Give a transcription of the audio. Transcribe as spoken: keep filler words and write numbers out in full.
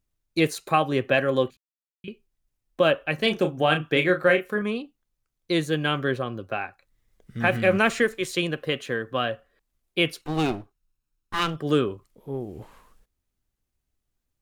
it's probably a better location. But I think the one bigger gripe for me is the numbers on the back. Mm-hmm. Have, I'm not sure if you've seen the picture, but it's blue on blue. Ooh.